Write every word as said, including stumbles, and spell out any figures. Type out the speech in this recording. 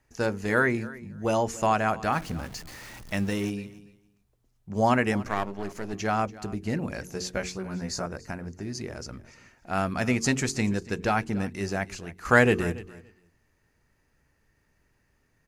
It's a very well thought out document, and they wanted him probably for the job to begin with, especially when they saw that kind of enthusiasm. Um, I think it's interesting that the document is actually credited